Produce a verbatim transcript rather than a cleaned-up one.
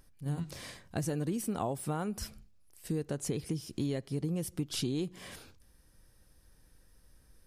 Ja, also ein Riesenaufwand für tatsächlich eher geringes Budget.